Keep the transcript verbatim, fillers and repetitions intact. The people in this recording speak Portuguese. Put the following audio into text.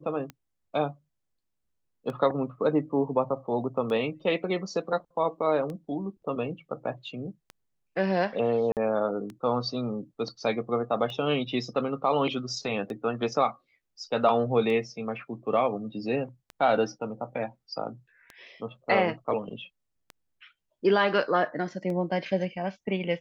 também. É, eu ficava muito ali por Botafogo também, que aí pra ir você pra Copa é um pulo também, tipo, é pertinho. Aham. Então, assim, você consegue aproveitar bastante. Isso também não tá longe do centro. Então, às vezes, sei lá, você quer dar um rolê, assim, mais cultural, vamos dizer, cara, você também tá perto, sabe? Não fica, não É. fica longe. E lá, igual- lá- nossa, eu tenho vontade de fazer aquelas trilhas